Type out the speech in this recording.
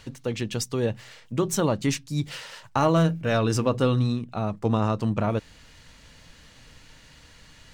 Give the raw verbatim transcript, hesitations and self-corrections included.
takže často je docela těžký, ale realizovatelný a pomáhá tomu právě